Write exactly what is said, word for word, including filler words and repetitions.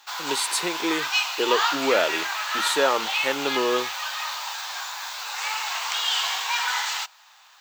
mistænkelig eller uærlig, især om handlemåde,